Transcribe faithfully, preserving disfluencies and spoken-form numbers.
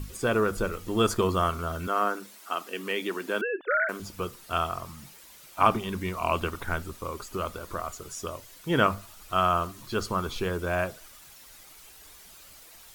et cetera, et cetera. The list goes on and on and on. Um, it may get redundant at times, but um, I'll be interviewing all different kinds of folks throughout that process. So, you know, um, just wanted to share that.